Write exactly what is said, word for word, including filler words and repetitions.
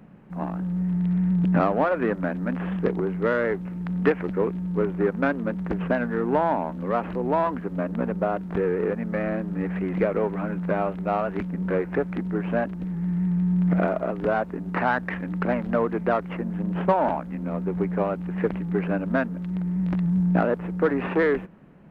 Now, one of the amendments that was very difficult was the amendment to Senator Long, Russell Long's amendment about uh, any man, if he's got over one hundred thousand dollars, he can pay fifty percent uh, of that in tax and claim no deductions and so on, you know, that we call it the fifty percent amendment. Now, that's a pretty serious